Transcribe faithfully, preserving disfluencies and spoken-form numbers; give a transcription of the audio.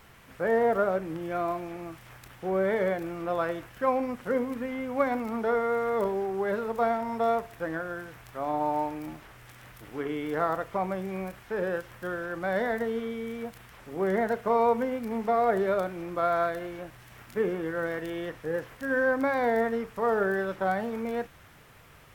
Fair and young, when the light shone through the window with a band of singers strong, we are coming, Sister Mary, we're coming by and by. Be ready, Sister Mary, for the time it